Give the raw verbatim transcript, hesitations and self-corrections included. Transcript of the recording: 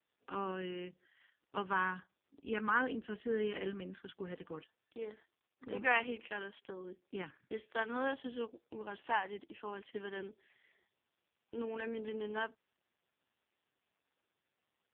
og, øh, og var jeg er meget interesseret i, at alle mennesker skulle have det godt. Ja, det ja. gør jeg helt klart også stadig. Ja. Hvis der er noget, jeg synes er uretfærdigt i forhold til, hvordan nogle af mine veninder